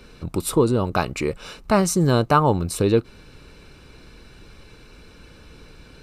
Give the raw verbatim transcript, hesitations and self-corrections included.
不错这种感觉。但是呢，当我们随着